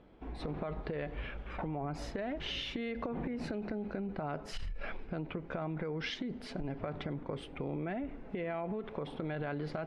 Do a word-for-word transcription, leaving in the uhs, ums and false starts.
Sunt foarte frumoase și copiii sunt încântați pentru că am reușit să ne facem costume. Ei au avut costume realizate